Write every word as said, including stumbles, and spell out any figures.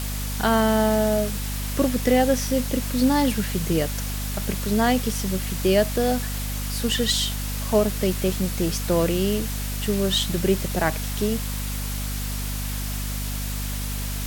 а, първо трябва да се припознаеш в идеята. А припознавайки се в идеята, слушаш хората и техните истории, чуваш добрите практики